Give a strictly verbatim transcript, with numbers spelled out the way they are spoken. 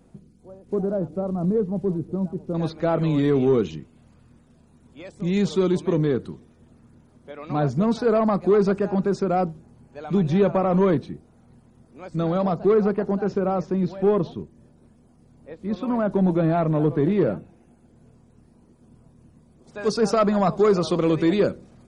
poderá estar na mesma posição que estamos Carmen e eu hoje. E isso eu lhes prometo. Mas não será uma coisa que acontecerá do dia para a noite. Não é uma coisa que acontecerá sem esforço. Isso não é como ganhar na loteria. Vocês sabem uma coisa sobre a loteria?